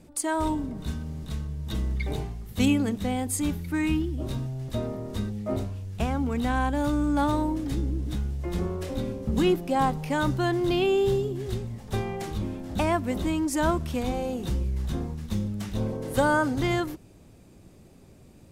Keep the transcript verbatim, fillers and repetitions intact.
tone, feeling fancy free, and we're not alone. We've got company, everything's okay. The live